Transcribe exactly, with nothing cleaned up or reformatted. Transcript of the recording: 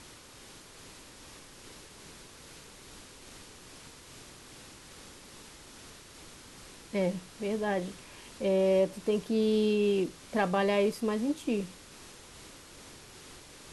É, verdade. É, tu tem que trabalhar isso mais em ti.